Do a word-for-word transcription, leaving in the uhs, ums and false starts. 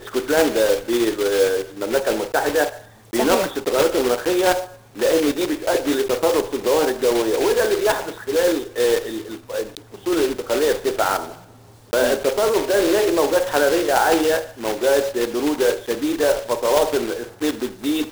اسكتلندا في المملكه المتحده بيناقش التغيرات المناخيه، لان دي بتؤدي لتطرف في الظواهر الجويه، وده اللي بيحدث خلال الفصول الانتقاليه بصفه عامه. فالتطرف ده نلاقي موجات حراريه عاليه، موجات بروده شديده، فترات الصيف بتزيد،